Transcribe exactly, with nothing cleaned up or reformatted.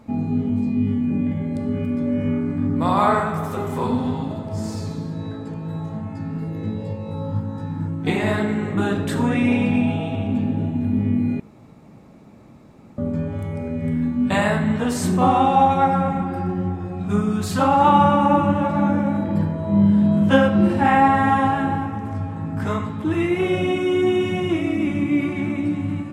Mark the folds in between, and the spark whose arc the path complete.